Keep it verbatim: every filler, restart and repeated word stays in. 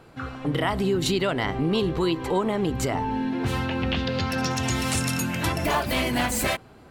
Ràdio Girona, mil vuit, ona mitja. Cadena set.